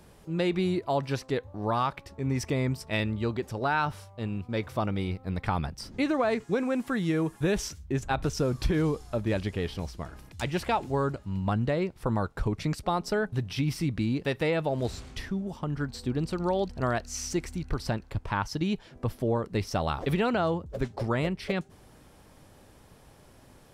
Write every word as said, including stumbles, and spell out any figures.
Maybe I'll just get rocked in these games and you'll get to laugh and make fun of me in the comments. Either way, win-win for you. This is episode two of The Educational Smurf. I just got word Monday from our coaching sponsor, the G C B, that they have almost two hundred students enrolled and are at sixty percent capacity before they sell out. If you don't know, the Grand Champ